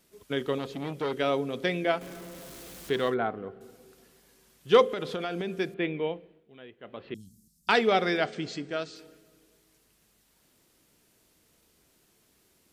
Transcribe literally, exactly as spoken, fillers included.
con el conocimiento que cada uno tenga, pero hablarlo. Yo personalmente tengo una discapacidad. Hay barreras físicas